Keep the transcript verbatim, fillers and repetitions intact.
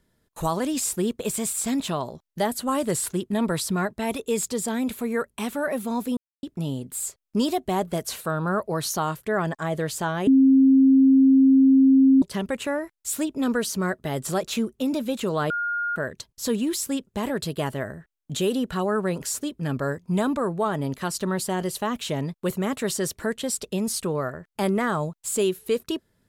Quality sleep is essential. That's why the Sleep Number Smart Bed is designed for your ever-evolving sleep needs. Need a bed that's firmer or softer on either side? Temperature? Sleep Number Smart Beds let you individualize comfort, so you sleep better together. J D Power ranks Sleep Number number one in customer satisfaction with mattresses purchased in-store. And now, save fifty percent